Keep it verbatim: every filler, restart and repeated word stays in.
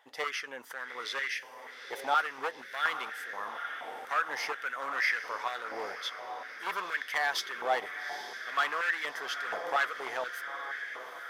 documentation and formalization. If not in written binding form, partnership and ownership are hollow words, even when cast in writing. A minority interest in a privately held firm